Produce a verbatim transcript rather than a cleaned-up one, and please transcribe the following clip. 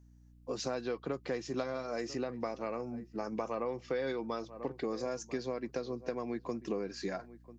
O sea, yo creo que ahí sí la, ahí sí la embarraron, la embarraron feo, y más porque vos sabes que eso ahorita es un tema muy controversial.